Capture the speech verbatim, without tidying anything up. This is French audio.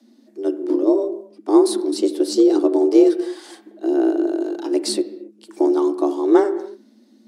Notre boulot, je pense, consiste aussi à rebondir euh, avec ce qu'on a encore en main,